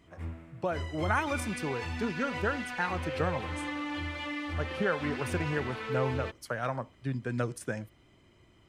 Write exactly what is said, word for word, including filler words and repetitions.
But when I listen to it, dude, you're a very talented journalist. Like here, we, we're sitting here with no notes, right? I don't want to do the notes thing.